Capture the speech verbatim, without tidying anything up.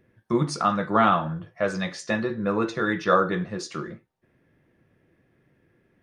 Boots on the Ground has an extended military jargon history.